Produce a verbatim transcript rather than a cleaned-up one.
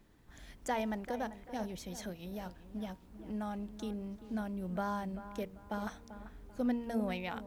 ใจมันก็แบบอยากอยู่เฉยๆอยากอยากนอนกินนอนอยู่บ้านเก็ตปะคือมันเหนื่อยอ่ะ